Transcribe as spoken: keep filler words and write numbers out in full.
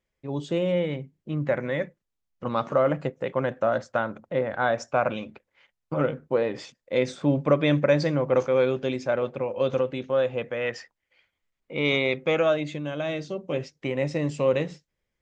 que use internet, lo más probable es que esté conectado a, Stan- eh, a Starlink. Bueno, pues es su propia empresa y no creo que vaya a utilizar otro, otro tipo de G P S. Eh, pero adicional a eso, pues tiene sensores